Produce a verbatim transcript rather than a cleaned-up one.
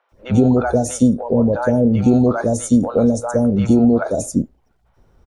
Democracy, one more time. Democracy, understand? Democracy.